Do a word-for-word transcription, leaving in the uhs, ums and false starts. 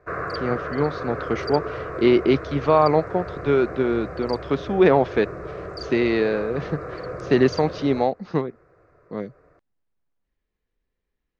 qui influence notre choix et, et qui va à l'encontre de, de, de notre souhait en fait. C'est euh, c'est les sentiments. Oui. Ouais.